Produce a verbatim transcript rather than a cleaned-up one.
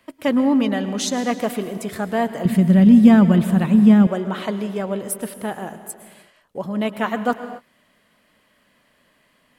تمكنوا من المشاركة في الانتخابات الفيدرالية والفرعية والمحلية والاستفتاءات. وهناك عدة